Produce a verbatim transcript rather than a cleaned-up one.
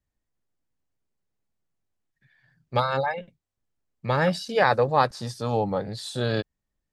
马来马来西亚的话，其实我们是。